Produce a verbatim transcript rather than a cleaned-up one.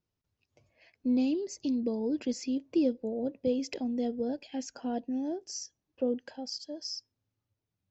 Names in bold received the award based on their work as Cardinals broadcasters.